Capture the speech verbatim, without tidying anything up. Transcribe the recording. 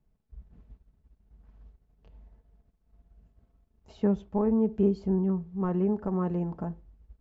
все спой мне песню малинка малинка